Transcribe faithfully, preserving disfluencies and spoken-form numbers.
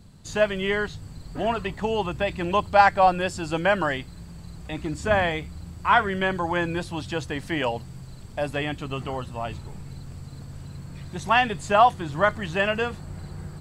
Seven years, won't it be cool that they can look back on this as a memory and can say, I remember when this was just a field as they enter the doors of the high school. This land itself is representative